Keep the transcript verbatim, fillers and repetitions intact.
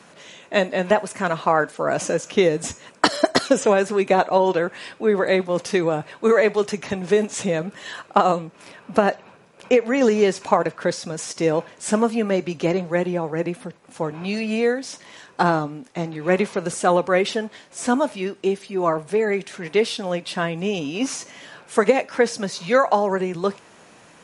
And and that was kind of hard for us as kids. So as we got older, we were able to uh, we were able to convince him. Um, but it really is part of Christmas still. Some of you may be getting ready already for, for New Year's, um, and you're ready for the celebration. Some of you, if you are very traditionally Chinese, forget Christmas, you're already looking